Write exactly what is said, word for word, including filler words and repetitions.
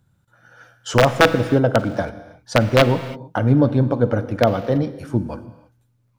Suazo creció en la capital, Santiago, al mismo tiempo que practicaba tenis y fútbol.